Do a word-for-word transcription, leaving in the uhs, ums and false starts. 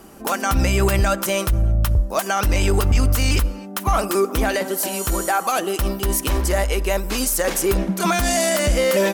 Gonna make you with nothing. Gonna make you with beauty. Come on, girl, me I let you see you put that ball in this skin. Yeah, it can be sexy. To my head.